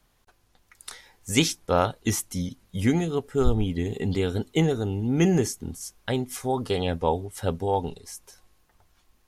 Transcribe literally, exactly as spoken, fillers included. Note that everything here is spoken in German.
Sichtbar ist die jüngere Pyramide, in deren Inneren mindestens ein Vorgängerbau verborgen ist.